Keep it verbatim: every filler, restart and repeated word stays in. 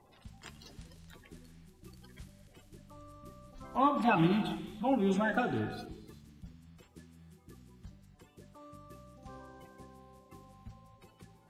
Obviamente, não vi os marcadores.